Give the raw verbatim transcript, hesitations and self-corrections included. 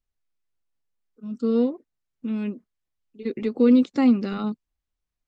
本当？うん、旅、旅行に行きたいんだ。